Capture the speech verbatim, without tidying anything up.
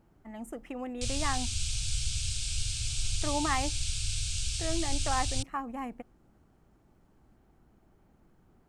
อ่านหนังสือพิมพ์วันนี้ได้ยังรู้ไหมเรื่องนั้นกลายเป็นข่าวใหญ่ไป